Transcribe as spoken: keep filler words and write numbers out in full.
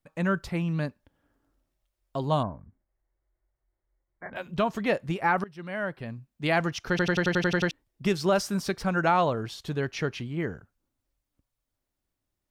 entertainment alone. Don't forget, the average American, the average Christian gives less than six hundred dollars to their church a year.